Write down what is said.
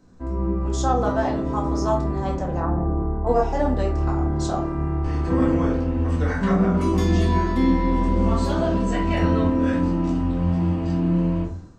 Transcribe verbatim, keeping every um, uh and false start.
وإن شاء الله باقي المحافظات ونهايتها بالعالم. هو حلم بده يتحقق إن شاء الله. كمان هو أفكار حكامنا ما شاء الله بتذكر إنه